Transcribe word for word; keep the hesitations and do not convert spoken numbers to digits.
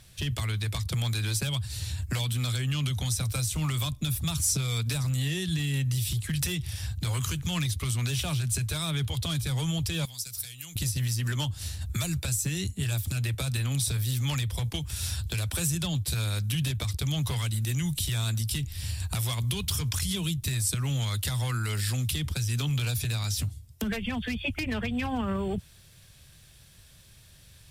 par le département des Deux-Sèvres lors d'une réunion de concertation le vingt-neuf mars dernier. Les difficultés de recrutement, l'explosion des charges, et cetera avaient pourtant été remontées avant cette réunion qui s'est visiblement mal passée et la FNADEPA dénonce vivement les propos de la présidente du département, Coralie Desnoux, qui a indiqué avoir d'autres priorités selon Carole Jonquet, présidente de la fédération. Nous avions sollicité une réunion au